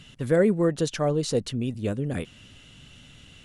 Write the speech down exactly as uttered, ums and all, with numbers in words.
The very words as Charlie said to me the other night.